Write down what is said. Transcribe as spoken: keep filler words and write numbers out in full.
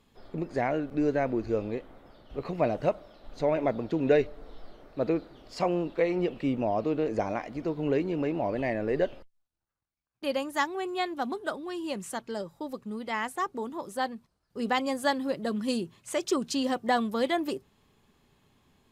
cái mức giá đưa ra bồi thường ấy nó không phải là thấp so với mặt bằng chung đây, mà tôi xong cái nhiệm kỳ mỏ tôi lại giả lại chứ tôi không lấy như mấy mỏ bên này là lấy đất. Để đánh giá nguyên nhân và mức độ nguy hiểm sạt lở khu vực núi đá giáp bốn hộ dân, Ủy ban Nhân dân huyện Đồng Hỷ sẽ chủ trì hợp đồng với đơn vị